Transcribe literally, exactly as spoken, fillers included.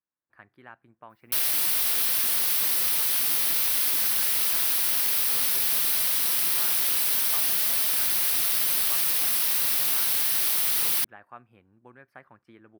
ขันกีฬาปิงปองชนิดที่หลายความเห็นบนเว็บไซต์ของจีนระบุ